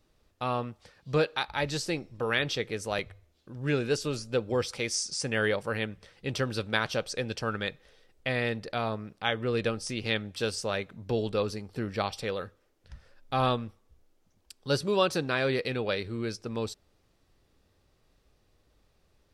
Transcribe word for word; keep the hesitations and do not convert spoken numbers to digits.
Um, but I, I just think Baranchyk is like, really, this was the worst case scenario for him in terms of matchups in the tournament. And um, I really don't see him just like bulldozing through Josh Taylor. Um, let's move on to Naoya Inoue, who is the most